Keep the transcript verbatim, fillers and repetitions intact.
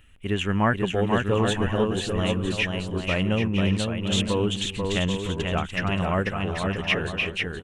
It is remarkable that those who held this language were by no means disposed to contend for the doctrinal articles of the Church.